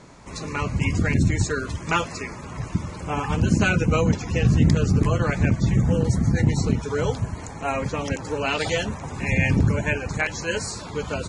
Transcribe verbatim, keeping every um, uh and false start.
to mount the transducer mount to. Uh, on this side of the boat, which you can't see because of the motor, I have two holes previously drilled, uh, which I'm going to drill out again and go ahead and attach this with a